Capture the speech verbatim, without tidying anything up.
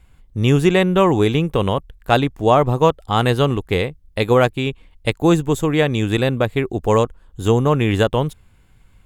নিউজিলেণ্ডৰ ৱেলিংটনত কালি পুৱাৰ ভাগত আন এজন লোকে এগৰাকী একৈশ বছৰীয়া নিউজিলেণ্ডবাসীৰ ওপৰত যৌন নিৰ্যাতন